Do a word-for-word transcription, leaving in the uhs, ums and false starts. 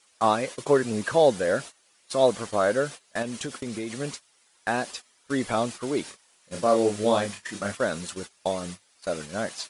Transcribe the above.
I accordingly called there, saw the proprietor, and took the engagement at three pounds per week, and a bottle of wine to treat my friends with on Saturday nights.